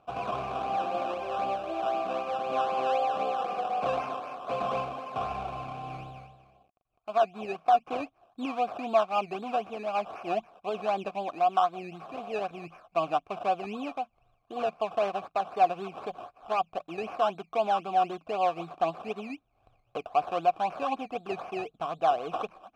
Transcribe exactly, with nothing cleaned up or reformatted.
Radio Paquet, nouveaux sous-marins de nouvelle génération rejoindront la marine du C G R U dans un proche avenir. Les forces aérospatiales russes frappent les centres de commandement des terroristes en Syrie. Et trois soldats français ont été blessés par Daesh